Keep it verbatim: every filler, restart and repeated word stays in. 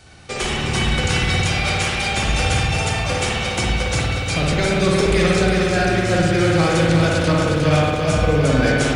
ਸਤਿ ਸ਼੍ਰੀ ਅਕਾਲ ਦੋਸਤੋ, ਕਿਹੋ ਜਿਹਾ ਮੇਰਾ ਪਿਆਰ ਵੀ ਕਰਦੇ ਹੋ।